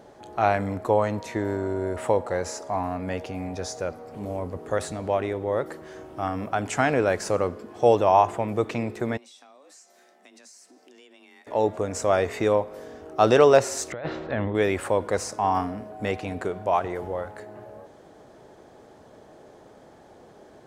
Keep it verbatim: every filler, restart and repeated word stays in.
I'm going to focus on making just a more of a personal body of work. Um, I'm trying to like sort of hold off on booking too many shows and just leaving it open so I feel a little less stressed and really focus on making a good body of work.